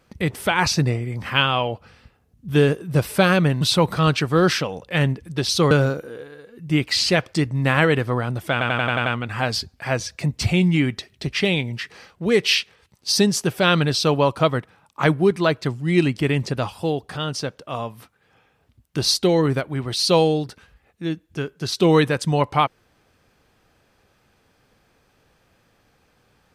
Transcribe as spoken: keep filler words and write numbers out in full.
It's fascinating how the the famine was so controversial, and the sort of uh, the accepted narrative around the famine has has continued to change, which, since the famine is so well covered, I would like to really get into the whole concept of the story that we were sold, the the, the story that's more popular.